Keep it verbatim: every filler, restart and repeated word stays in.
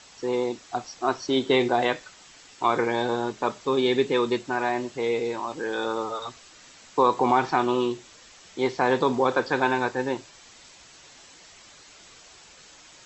से अस- अस्सी के गायक। और अ, तब तो ये भी थे, उदित नारायण थे और अ, कु- कुमार सानू, ये सारे तो बहुत अच्छा गाना गाते थे।